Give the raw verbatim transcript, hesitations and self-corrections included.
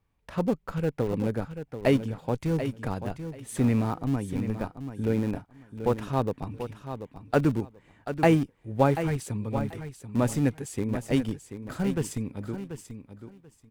ꯊꯕꯛ ꯈꯔ ꯇꯧꯔꯝꯂꯒ ꯑꯩꯒꯤ ꯍꯣꯇꯦꯜꯒꯤ ꯀꯥꯗ ꯁꯤꯅꯦꯃꯥ ꯑꯃ ꯌꯦꯡꯂꯒ ꯂꯣꯏꯅꯅ ꯄꯣꯊꯥꯕ ꯄꯥꯝꯈꯤ꯫ ꯑꯗꯨꯕꯨ ꯑꯩ ꯋꯥꯏ-ꯐꯥꯏ ꯁꯝꯕ ꯉꯝꯗꯦ, ꯃꯁꯤꯅ ꯇꯁꯦꯡꯅ ꯑꯩꯒꯤ ꯈꯟꯕꯁꯤꯡ ꯑꯗꯨ